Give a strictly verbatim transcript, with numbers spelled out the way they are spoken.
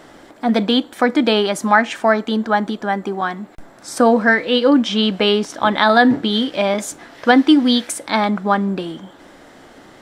And the date for today is March fourteenth, twenty twenty-one. So her A O G based on L M P is twenty weeks and one day.